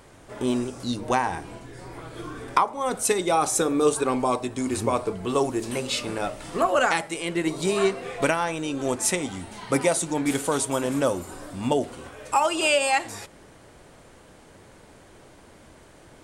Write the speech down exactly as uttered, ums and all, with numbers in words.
N E Y. I want to tell y'all something else that I'm about to do that's about to blow the nation up. Blow it up. At the end of the year, but I ain't even going to tell you. But guess who's going to be the first one to know? Mocha. Oh, yeah.